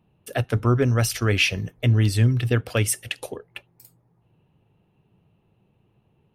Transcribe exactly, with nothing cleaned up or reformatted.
at the Bourbon Restoration and resumed their place at court.